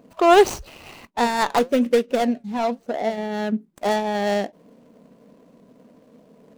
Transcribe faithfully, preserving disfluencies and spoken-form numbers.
of course. Uh, I think they can help um, uh,